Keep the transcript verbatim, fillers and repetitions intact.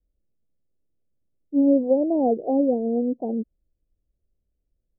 Muy buenas, ay, a mí me encanta.